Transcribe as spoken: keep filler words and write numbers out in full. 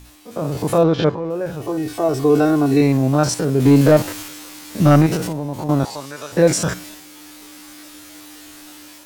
התקופה הזו שהכל הולך, הכל נתפס, גורדנה מדהים, הוא מאסטר בבילדאפ, מעמיד עצמו במקום הנכון, מבטל שחק...